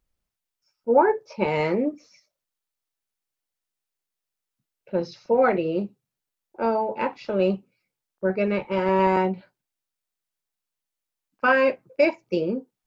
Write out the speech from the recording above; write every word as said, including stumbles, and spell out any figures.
four tenths plus forty. Oh, actually, we're going to add five fifty.